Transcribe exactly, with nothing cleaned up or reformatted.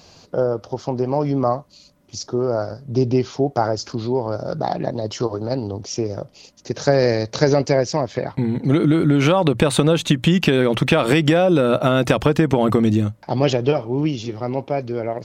euh, profondément humain, puisque euh, des défauts paraissent toujours euh, bah, la nature humaine. Donc c'est, euh, c'était très, très intéressant à faire. Le, le, le genre de personnage typique, en tout cas régal à interpréter pour un comédien. Ah, moi j'adore, oui, oui, j'ai vraiment pas de... Alors,